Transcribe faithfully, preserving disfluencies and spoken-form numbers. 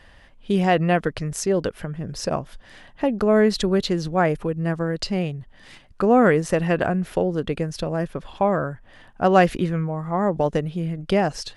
He had never concealed it from himself, had glories to which his wife would never attain, glories that had unfolded against a life of horror, a life even more horrible than he had guessed,